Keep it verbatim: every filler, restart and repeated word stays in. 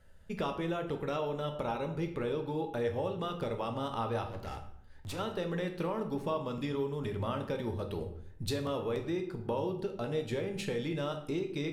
કાપેલા ટુકડાઓના પ્રારંભિક પ્રયોગો ઐહોલમાં કરવામાં આવ્યા હતા, જ્યાં તેમણે ત્રણ ગુફા મંદિરોનું નિર્માણ કર્યું હતું, જેમાં વૈદિક, બૌદ્ધ અને જૈન શૈલીના એક એક